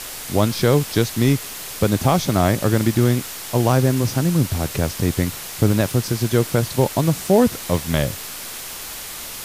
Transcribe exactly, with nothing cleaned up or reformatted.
one show, just me. But Natasha and I are going to be doing a live Endless Honeymoon podcast taping for the Netflix Is a Joke Festival on the fourth of May.